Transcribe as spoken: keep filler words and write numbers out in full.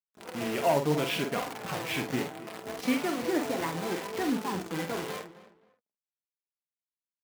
以澳洲的视角看世界。时政热线栏目正在行动。